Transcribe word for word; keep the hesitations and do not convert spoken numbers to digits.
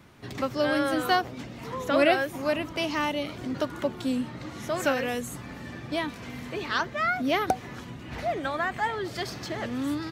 Buffalo uh, wings and stuff? Sodas. What if, what if they had it in tteokbokki? Sodas. Sodas. Yeah. They have that? Yeah. I didn't know that. I thought it was just chips. Mm.